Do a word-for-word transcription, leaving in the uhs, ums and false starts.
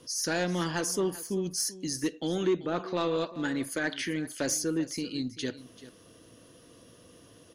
Sayama Hassel Foods is the only baklava manufacturing facility in Japan.